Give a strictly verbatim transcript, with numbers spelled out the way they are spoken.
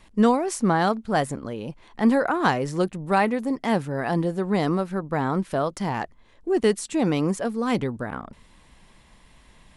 Nora smiled pleasantly, and her eyes looked brighter than ever under the rim of her brown felt hat, with its trimmings of lighter brown.